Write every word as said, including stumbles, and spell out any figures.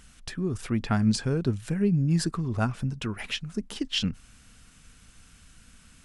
two or three times heard a very musical laugh in the direction of the kitchen.